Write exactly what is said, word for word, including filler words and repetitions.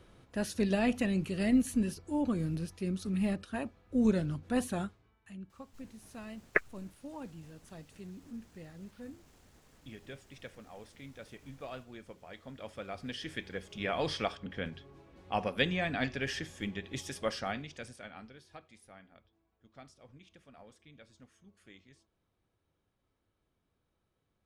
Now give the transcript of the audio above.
das vielleicht an den Grenzen des Orion-Systems umhertreibt oder noch besser, ein Cockpit-Design von vor dieser Zeit finden und bergen können? Ihr dürft nicht davon ausgehen, dass ihr überall, wo ihr vorbeikommt, auf verlassene Schiffe trefft, die ihr ausschlachten könnt. Aber wenn ihr ein älteres Schiff findet, ist es wahrscheinlich, dass es ein anderes H U D-Design hat. Du kannst auch nicht davon ausgehen, dass es noch flugfähig ist